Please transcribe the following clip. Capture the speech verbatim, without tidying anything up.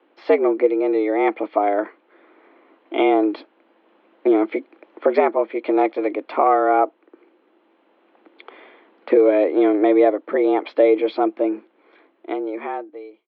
signal getting into your amplifier. And, you know, if you, for example, if you connected a guitar up to a, you know, maybe have a preamp stage or something, and you had the